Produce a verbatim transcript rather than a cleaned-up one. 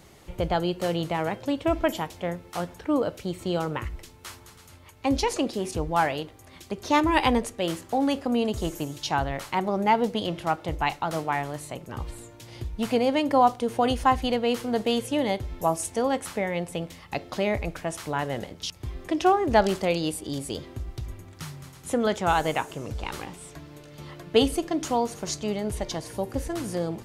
the W thirty directly to a projector or through a P C or Mac. And just in case you're worried, the camera and its base only communicate with each other and will never be interrupted by other wireless signals. You can even go up to forty-five feet away from the base unit while still experiencing a clear and crisp live image. Controlling the W thirty is easy, similar to our other document cameras. Basic controls for students such as focus and zoom